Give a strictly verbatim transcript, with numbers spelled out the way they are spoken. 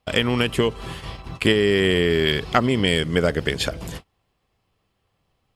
en un hecho que a mí me, me da que pensar.